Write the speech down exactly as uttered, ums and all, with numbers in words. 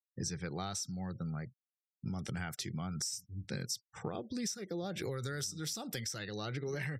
is if it lasts more than like a month and a half, two months, then it's probably psychological, or there's there's something psychological there.